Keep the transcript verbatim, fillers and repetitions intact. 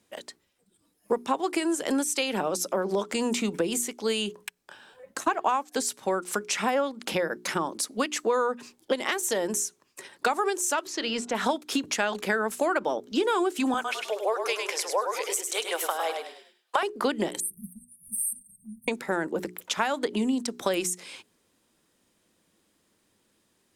it. Republicans in the State House are looking to basically cut off the support for child care accounts, which were, in essence, government subsidies to help keep child care affordable. You know, if you want people working because work is dignified, my goodness. A parent with a child that you need to place